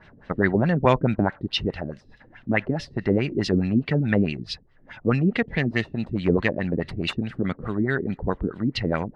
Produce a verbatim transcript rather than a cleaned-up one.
everyone, and welcome back to Chitheads. My guest today is Onika Mays. Onika transitioned to yoga and meditation from a career in corporate retail